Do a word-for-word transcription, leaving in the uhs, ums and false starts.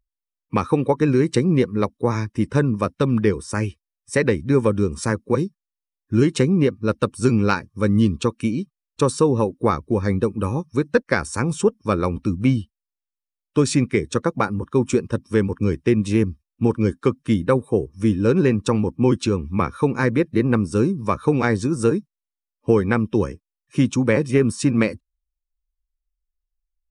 Mà không có cái lưới chánh niệm lọc qua thì thân và tâm đều say, sẽ đẩy đưa vào đường sai quấy. Lưới chánh niệm là tập dừng lại và nhìn cho kỹ, cho sâu hậu quả của hành động đó với tất cả sáng suốt và lòng từ bi. Tôi xin kể cho các bạn một câu chuyện thật về một người tên James, một người cực kỳ đau khổ vì lớn lên trong một môi trường mà không ai biết đến năm giới và không ai giữ giới. Hồi năm tuổi, khi chú bé James xin mẹ